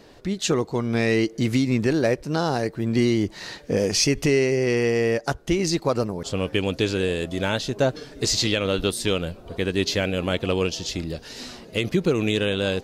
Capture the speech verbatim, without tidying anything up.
Picciolo con eh, i vini dell'Etna, e quindi eh, siete attesi qua da noi. Sono piemontese di nascita e siciliano d'adozione, perché da dieci anni ormai che lavoro in Sicilia, e in più per unire le